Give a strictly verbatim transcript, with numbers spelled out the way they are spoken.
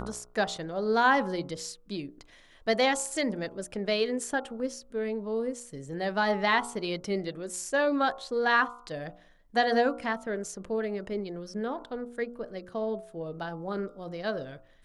discussion or lively dispute, but their sentiment was conveyed in such whispering voices, and their vivacity attended with so much laughter, that although Catherine's supporting opinion was not unfrequently called for by one or the other,